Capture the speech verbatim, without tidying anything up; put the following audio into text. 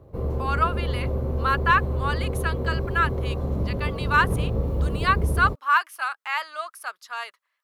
ऑरोविले माताक मौलिक संकल्पना थिक जकर निवासी दुनियाक सभ भागसँ आयल लोकसभ छथि।